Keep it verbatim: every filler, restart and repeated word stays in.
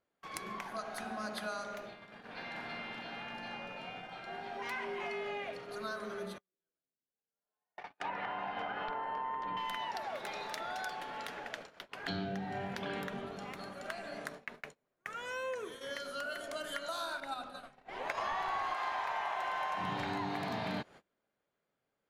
Fuck too much up. Tonight we're gonna change. Is there anybody alive out there?